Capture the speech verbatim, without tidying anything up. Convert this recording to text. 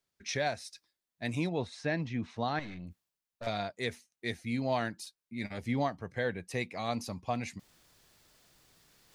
chest, and he will send you flying uh, if if you aren't you know if you aren't prepared to take on some punishment.